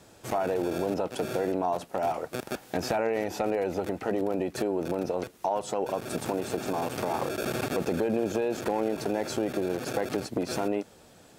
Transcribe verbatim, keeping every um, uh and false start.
Friday with winds up to thirty miles per hour. And Saturday and Sunday is looking pretty windy too, with winds also up to twenty-six miles per hour. But the good news is, going into next week is expected to be sunny.